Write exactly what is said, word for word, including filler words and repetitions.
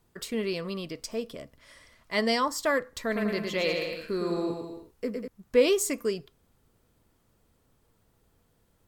opportunity and we need to take it. And they all start turning to Jake, who basically